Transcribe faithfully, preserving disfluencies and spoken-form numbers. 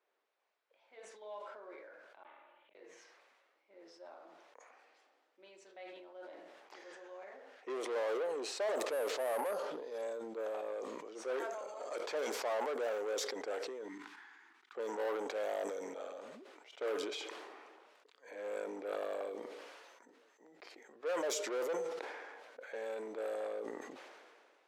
his law career, uh, his his um, means of making a living. He was a lawyer? He was a lawyer. He was son of a tenant farmer, and uh, was a very uh, a tenant farmer down in West Kentucky, and between Morgantown and uh, Sturgis, and uh, very much driven, and uh,